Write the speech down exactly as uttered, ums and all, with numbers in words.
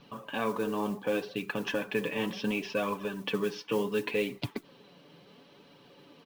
Algernon Percy contracted Anthony Salvin to restore the keep.